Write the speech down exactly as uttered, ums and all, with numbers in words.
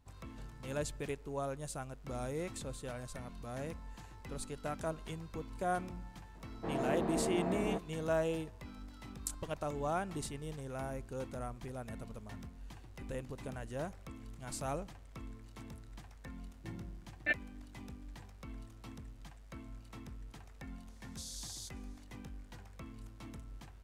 Nilai spiritualnya sangat baik, sosialnya sangat baik. Terus kita akan inputkan nilai di sini, nilai pengetahuan, di sini nilai keterampilan ya teman-teman. Kita inputkan aja ngasal.